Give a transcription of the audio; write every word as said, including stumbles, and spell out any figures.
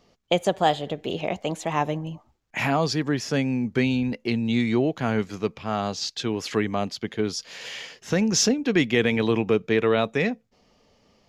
It's a pleasure to be here. Thanks for having me. How's everything been in New York over the past two or three months? Because things seem to be getting a little bit better out there.